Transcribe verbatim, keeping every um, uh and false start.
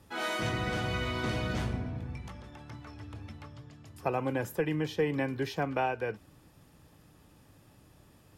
سلامونه ستړي مشئ. نن دوشنبه ده